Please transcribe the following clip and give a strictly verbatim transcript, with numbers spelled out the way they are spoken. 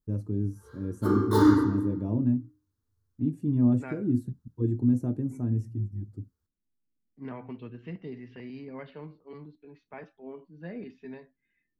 as coisas é, saírem por um preço mais legal, né? Enfim, eu acho que é Na- isso. Pode começar a pensar nesse quesito. Não, com toda certeza. Isso aí eu acho que é um, um dos principais pontos é esse, né?